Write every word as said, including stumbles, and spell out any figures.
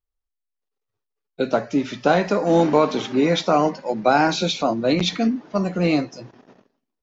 It aktiviteiteoanbod is gearsteld op basis fan winsken fan de kliinten.